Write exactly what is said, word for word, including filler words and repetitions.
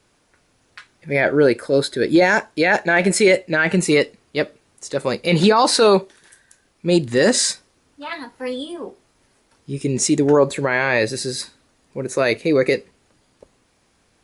If I got really close to it. Yeah, yeah, now I can see it. Now I can see it. Yep, it's definitely... And he also made this. Yeah, for you. You can see the world through my eyes. This is what it's like. Hey, Wicket.